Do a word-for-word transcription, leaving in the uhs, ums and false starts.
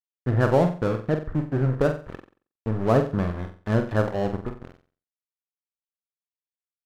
and have also had pieces invested in like manner as have all the Britons.